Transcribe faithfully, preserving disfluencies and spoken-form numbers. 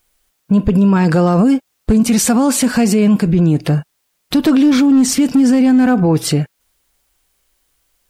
Не поднимая головы, поинтересовался хозяин кабинета. «Тут, гляжу, ни свет ни заря на работе».